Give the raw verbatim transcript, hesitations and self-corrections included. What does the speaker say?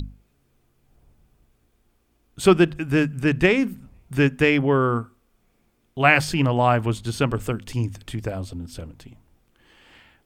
So the the the day that they were last seen alive was December thirteenth, two thousand seventeen.